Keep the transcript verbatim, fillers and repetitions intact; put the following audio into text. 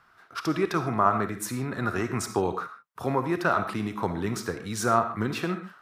studierte Humanmedizin in Regensburg, promovierte am Klinikum links der Isar, München